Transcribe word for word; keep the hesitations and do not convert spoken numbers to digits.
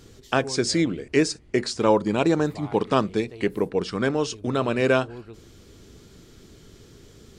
accesible. Es extraordinariamente importante que proporcionemos una manera